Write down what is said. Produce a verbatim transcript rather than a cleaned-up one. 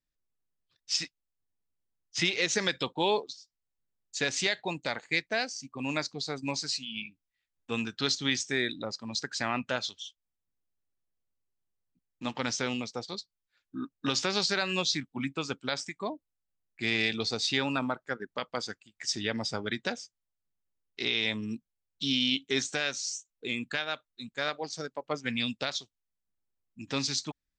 Sí, sí, ese me tocó. Se hacía con tarjetas y con unas cosas, no sé si donde tú estuviste las conociste que se llaman tazos. ¿No conociste unos tazos? L- Los tazos eran unos circulitos de plástico que los hacía una marca de papas aquí que se llama Sabritas. Em, y estas, en cada, en cada bolsa de papas venía un tazo. Entonces tú